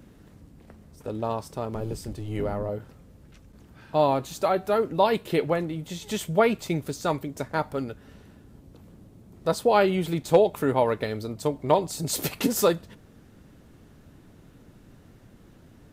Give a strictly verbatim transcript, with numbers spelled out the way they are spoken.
It's the last time I listen to you, Arrow. Oh, just I don't like it when you just just waiting for something to happen. That's why I usually talk through horror games and talk nonsense, because I